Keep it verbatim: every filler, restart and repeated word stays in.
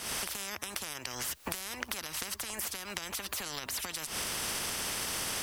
and candles. Then get a fifteen stem bunch of tulips for just